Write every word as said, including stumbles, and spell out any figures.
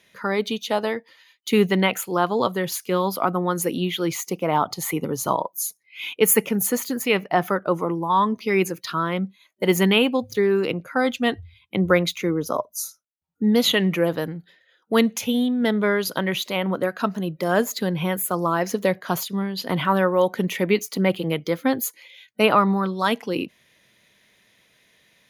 encourage each other to the next level of their skills are the ones that usually stick it out to see the results. It's the consistency of effort over long periods of time that is enabled through encouragement and brings true results. Mission-driven. When team members understand what their company does to enhance the lives of their customers and how their role contributes to making a difference, they are more likely